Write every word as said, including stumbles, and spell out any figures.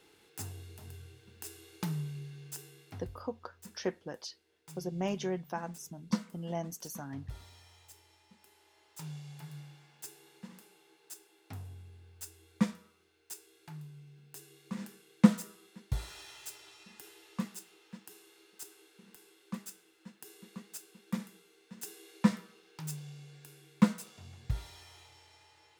The Cooke triplet was a major advancement in lens design.